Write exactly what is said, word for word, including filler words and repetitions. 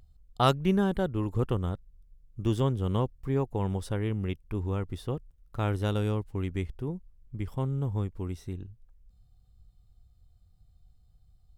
আগদিনা এটা দুৰ্ঘটনাত দুজন জনপ্ৰিয় কৰ্মচাৰীৰ মৃত্যু হোৱাৰ পিছত কাৰ্যালয়ৰ পৰিৱেশটো বিষণ্ণ হৈ পৰিছিল।